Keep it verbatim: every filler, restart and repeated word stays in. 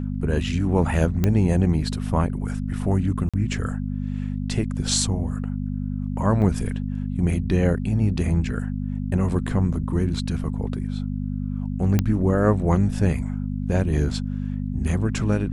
But as you will have many enemies to fight with before you can reach her, take this sword. Armed with it, you may dare any danger and overcome the greatest difficulties. Only beware of one thing, that is, never to let it